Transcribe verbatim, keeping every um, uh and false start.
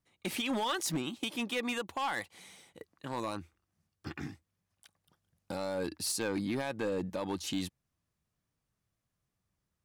If he wants me, he can give me the part. Hold on. uh, so you had the double cheese.